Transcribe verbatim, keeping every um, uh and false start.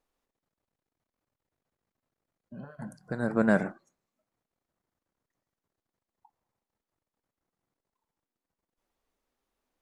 Benar-benar.